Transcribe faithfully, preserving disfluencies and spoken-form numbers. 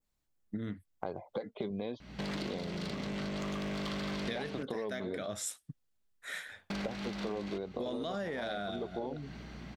مم. هتحتك بناس يعني يا تحت ريت ما التراب تحتك بجد، اصلا. تحت التراب بجد، والله والله يا. كلكم